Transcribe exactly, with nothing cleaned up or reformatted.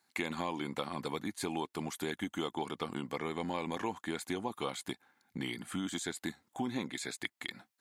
Ken hallinta antavat itseluottamusta ja kykyä kohdata ympäröivä maailma rohkeasti ja vakaasti, niin fyysisesti kuin henkisestikin.